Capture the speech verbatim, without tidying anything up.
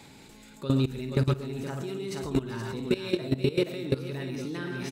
con diferentes organizaciones como la A T P, la I D F, los Grand Slams,